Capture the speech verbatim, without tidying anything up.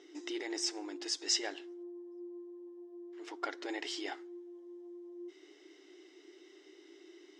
Sentir en este momento especial. Enfocar tu energía.